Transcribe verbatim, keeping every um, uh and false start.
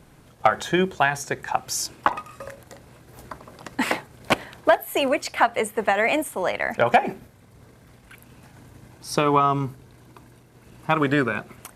are two plastic cups. Let's see which cup is the better insulator. Okay. So, um, how do we do that?